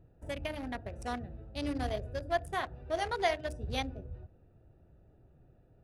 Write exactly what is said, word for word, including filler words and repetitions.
cerca de una persona. En uno de estos WhatsApp podemos leer lo siguiente.